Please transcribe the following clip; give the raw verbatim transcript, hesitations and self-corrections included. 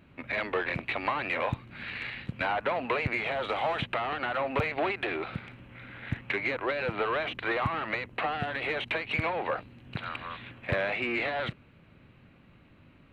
Embert and Camaño. Now, I don't believe he has the horsepower, and I don't believe we do, to get rid of the rest of the Army prior to his taking over. Uh-huh. Uh, he has